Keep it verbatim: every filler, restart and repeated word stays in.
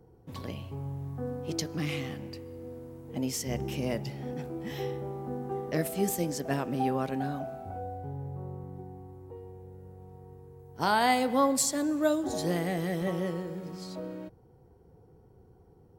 He took my hand and he said, "Kid, there are a few things about me you ought to know. I won't send roses